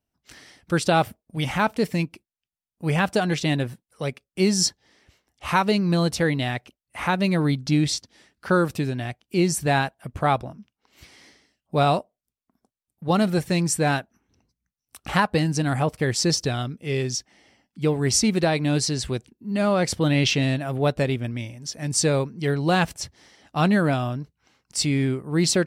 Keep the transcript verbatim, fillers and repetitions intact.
First off, we have to think, we have to understand of like, is having military neck, having a reduced curve through the neck, is that a problem? Well, one of the things that happens in our healthcare system is you'll receive a diagnosis with no explanation of what that even means. And so you're left on your own to research